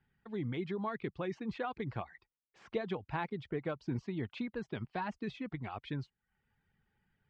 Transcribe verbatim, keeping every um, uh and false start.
every major marketplace and shopping cart. Schedule package pickups and see your cheapest and fastest shipping options